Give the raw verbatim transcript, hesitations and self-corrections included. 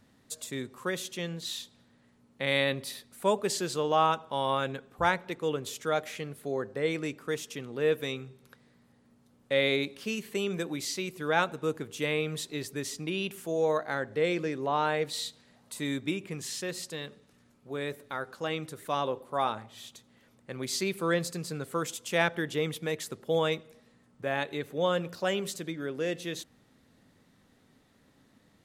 to Christians and focuses a lot on practical instruction for daily Christian living. A key theme that we see throughout the book of James is this need for our daily lives to be consistent with our claim to follow Christ. And we see, for instance, in the first chapter, James makes the point that if one claims to be religious,